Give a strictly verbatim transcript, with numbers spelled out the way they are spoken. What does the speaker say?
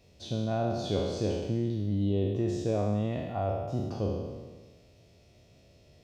national sur circuit lui est décerné à titre